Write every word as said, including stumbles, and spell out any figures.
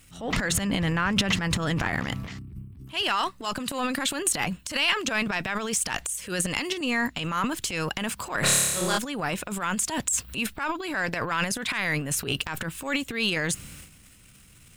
whole person in a non-judgmental environment. Hey y'all, welcome to Woman Crush Wednesday. Today I'm joined by Beverly Stutz, who is an engineer, a mom of two, and of course, the lovely wife of Ron Stutz. You've probably heard that Ron is retiring this week after forty-three years